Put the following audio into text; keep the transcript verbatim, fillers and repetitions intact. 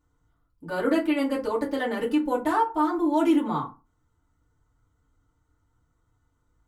கருடக்கிழங்க தோட்டத்துல நறுக்கி போட்டா பாம்பு ஓடிருமா?